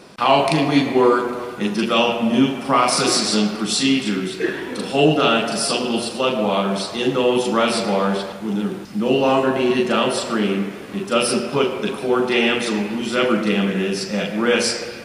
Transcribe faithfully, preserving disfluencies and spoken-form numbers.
How can we work and develop new processes and procedures to hold on to some of those floodwaters in those reservoirs when they're no longer needed downstream? It doesn't put the core dams or whose ever dam it is at risk